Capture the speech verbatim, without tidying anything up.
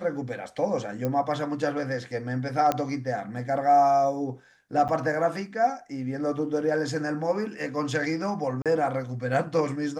recuperas todo. O sea, yo me ha pasado muchas veces que me he empezado a toquitear, me he cargado la parte gráfica y viendo tutoriales en el móvil he conseguido volver a recuperar todos mis